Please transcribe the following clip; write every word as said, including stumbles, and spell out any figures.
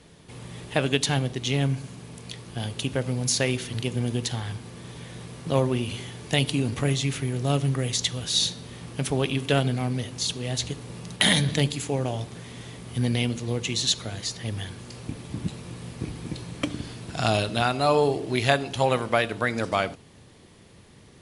have a good time at the gym, uh, keep everyone safe, and give them a good time. Lord, we thank you and praise you for your love and grace to us and for what you've done in our midst. We ask it and thank you for it all. In the name of the Lord Jesus Christ, amen. Uh, now, I know we hadn't told everybody to bring their Bible.